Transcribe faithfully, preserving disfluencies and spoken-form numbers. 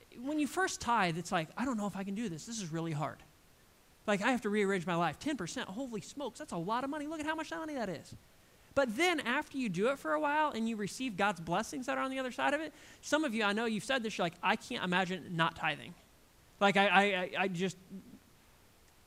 when you first tithe, it's like, I don't know if I can do this. This is really hard. Like, I have to rearrange my life. ten percent, holy smokes, that's a lot of money. Look at how much money that is. But then after you do it for a while and you receive God's blessings that are on the other side of it, some of you, I know you've said this, you're like, I can't imagine not tithing. Like, I, I, I just,